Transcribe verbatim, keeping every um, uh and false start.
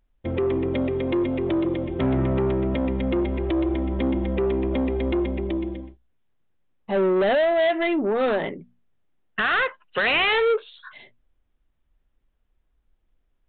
Hello, everyone. Hi, friends.